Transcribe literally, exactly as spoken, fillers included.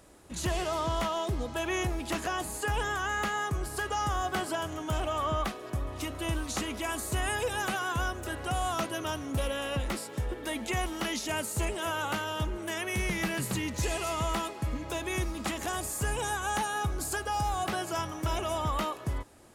چرا ببین که خستم صدا بزن مرا که دل شکستم به داد من برس به گل نشستم نمیرسی چرا ببین که خستم صدا بزن مرا